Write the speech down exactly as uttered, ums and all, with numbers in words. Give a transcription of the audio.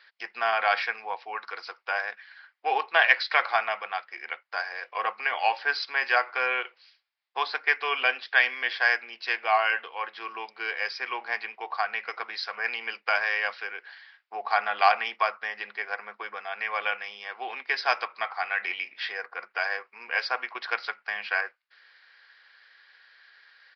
जितना राशन वो अफोर्ड कर सकता है वो उतना एक्स्ट्रा खाना बना के रखता है, और अपने ऑफिस में जाकर हो सके तो लंच टाइम में शायद नीचे गार्ड और जो लोग ऐसे लोग हैं जिनको खाने का कभी समय नहीं मिलता है या फिर वो खाना ला नहीं पाते हैं, जिनके घर में कोई बनाने वाला नहीं है, वो उनके साथ अपना खाना डेली शेयर करता है। ऐसा भी कुछ कर सकते हैं शायद।